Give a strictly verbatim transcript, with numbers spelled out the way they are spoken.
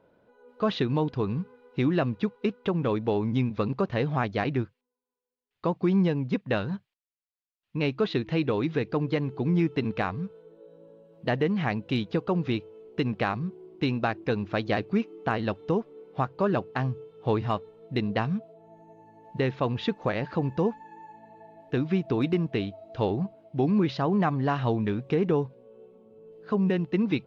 Có sự mâu thuẫn, hiểu lầm chút ít trong nội bộ nhưng vẫn có thể hòa giải được. Có quý nhân giúp đỡ. Ngày có sự thay đổi về công danh cũng như tình cảm. Đã đến hạn kỳ cho công việc, tình cảm, tiền bạc cần phải giải quyết, tài lộc tốt, hoặc có lộc ăn, hội họp, đình đám. Đề phòng sức khỏe không tốt. Tử vi tuổi Đinh Tỵ, Thổ, bốn mươi sáu năm La Hầu nữ kế đô. Không nên tính việc